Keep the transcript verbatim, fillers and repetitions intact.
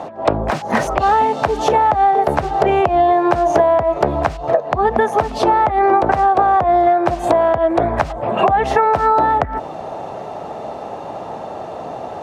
Насквозь печаль отступили назад, как будто случайно провален экзамен. Больше